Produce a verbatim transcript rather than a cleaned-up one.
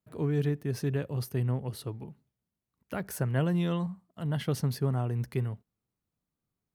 Jak ověřit, jestli jde o stejnou osobu? Tak jsem nelenil a našel jsem si ho na LinkedInu.